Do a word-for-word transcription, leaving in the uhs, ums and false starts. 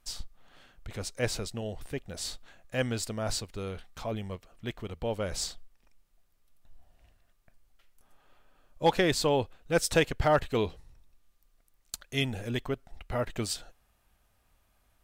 because S has no thickness. M is the mass of the column of liquid above S. Okay, so let's take a particle in a liquid. The particle's